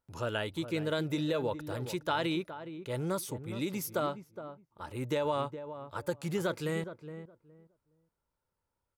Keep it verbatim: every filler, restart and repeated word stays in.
भलायकी केंद्रान दिल्ल्या वखदांची तारीख केन्ना सोंपिल्ली दिसता. आरे देवा, आतां कितें जातलें?